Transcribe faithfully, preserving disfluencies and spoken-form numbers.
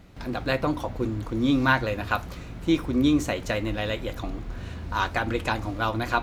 อันดับแรกต้องขอบคุณคุณยิ่งมากเลยนะครับที่คุณยิ่งใส่ใจในรายละเอียดของอาการบริการของเรานะครับ